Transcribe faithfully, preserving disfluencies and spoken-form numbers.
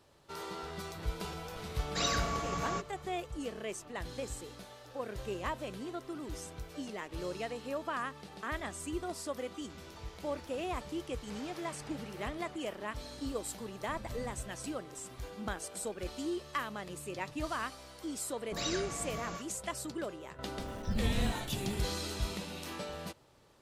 Levántate y resplandece, porque ha venido tu luz, y la gloria de Jehová ha nacido sobre ti. Porque he aquí que tinieblas cubrirán la tierra, y oscuridad las naciones. Mas sobre ti amanecerá Jehová, y sobre ti será vista su gloria. He aquí